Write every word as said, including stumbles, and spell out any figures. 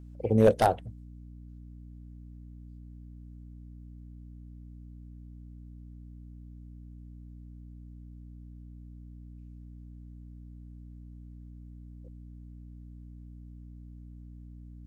الأغنية بتاعته.